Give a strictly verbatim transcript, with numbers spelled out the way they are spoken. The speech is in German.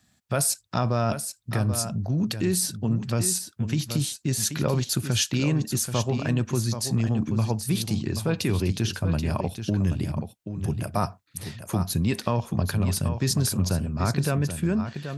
Was aber was ganz aber gut ganz ist gut und was ist und wichtig was ist, glaube ich, zu verstehen, ist, ist, warum eine Positionierung eine überhaupt wichtig ist, weil theoretisch kann man ja auch ohne leben. Wunderbar. Wunderbar. Funktioniert auch. Man kann auch sein Business und seine Marke damit führen.